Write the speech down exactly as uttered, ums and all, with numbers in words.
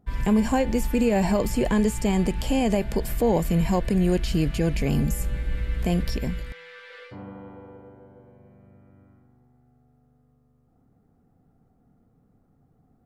And we hope this video helps you understand the care they put forth in helping you achieve your dreams. Thank you.